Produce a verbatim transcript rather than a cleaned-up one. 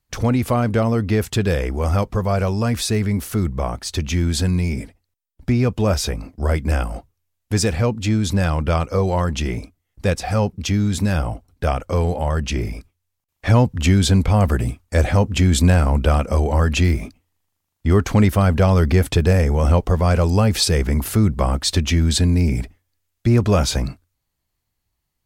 twenty-five dollars gift today will help provide a life-saving food box to Jews in need. Be a blessing right now. Visit help jews now dot org. That's help jews now dot org. Help Jews in poverty at help jews now dot org. Your twenty-five dollars gift today will help provide a life-saving food box to Jews in need. Be a blessing.